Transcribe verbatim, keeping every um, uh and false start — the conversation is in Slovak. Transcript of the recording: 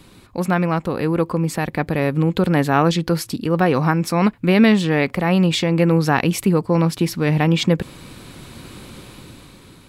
Oznámila to eurokomisárka pre vnútorné záležitosti Ylva Johansson. Vieme, že krajiny Schengenu za istých okolností svoje hraničné